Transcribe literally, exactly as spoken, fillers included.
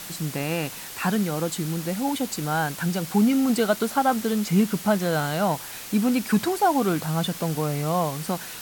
신데 다른 여러 질문도 해오셨지만 당장 본인 문제가 또 사람들은 제일 급하잖아요. 이분이 교통사고를 당하셨던 거예요. 그래서